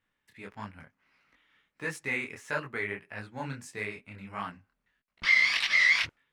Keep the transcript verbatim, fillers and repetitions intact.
to be upon her. This day is celebrated as Women's Day in Iran.